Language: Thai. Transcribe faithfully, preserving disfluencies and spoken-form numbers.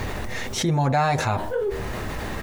คีโมได้ครับ